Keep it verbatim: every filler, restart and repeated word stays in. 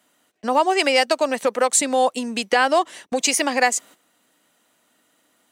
Nos vamos de inmediato con nuestro próximo invitado. Muchísimas gracias.